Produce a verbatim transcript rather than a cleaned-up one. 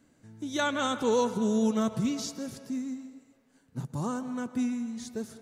για να το έχουν απίστευτοι, να πάνε απίστευτο.